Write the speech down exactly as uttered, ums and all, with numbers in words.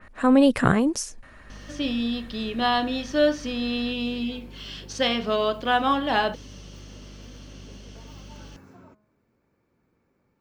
How many kinds? Si qui m'a mis ceci, c'est votre amant là.